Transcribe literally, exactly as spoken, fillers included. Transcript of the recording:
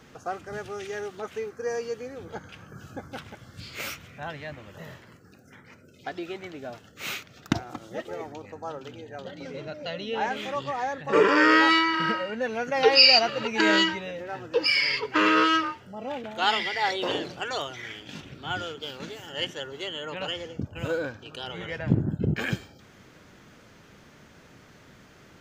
sir करे तो यार मस्ती उतरे ये दी हां याद हो बता गाड़ी के नहीं दिखाओ हां ये वो तो मारो लेके जाओ तड़ी आयर करो को आयर करो उन्हें लड़ने आई उधर रात निकल गया मरो कारो कदा आई हेलो मारो के हो गया रेसर हो गया नेरो करे ये कारो ये